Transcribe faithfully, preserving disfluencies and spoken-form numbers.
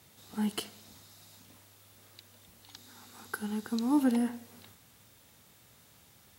Like, I'm not gonna come over there.